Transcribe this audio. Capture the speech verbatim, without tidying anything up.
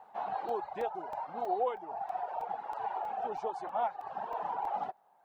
o dedo no olho do Josimar.